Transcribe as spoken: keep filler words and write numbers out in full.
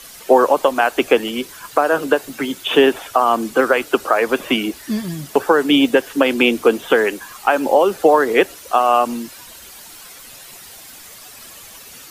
or automatically, parang that breaches um, the right to privacy. Mm-mm. So for me, that's my main concern. I'm all for it. Um,